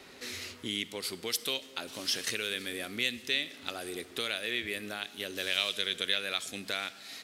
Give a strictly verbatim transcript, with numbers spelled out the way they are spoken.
Y, por supuesto, al consejero de Medio Ambiente, a la directora de Vivienda y al delegado territorial de la Junta